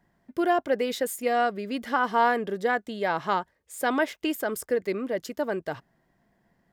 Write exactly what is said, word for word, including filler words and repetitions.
त्रिपुराप्रदेशस्य विविधाः नृजातीयाः समष्टिसंस्कृतिं रचितवन्तः।